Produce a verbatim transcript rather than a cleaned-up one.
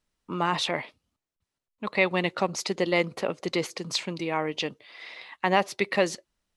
matter, okay, when it comes to the length of the distance from the origin. And that's because